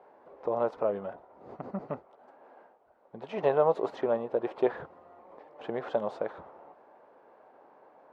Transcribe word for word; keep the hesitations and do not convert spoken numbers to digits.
To hned spravíme. My totiž nejsme moc ostřílení tady v těch přímých přenosech.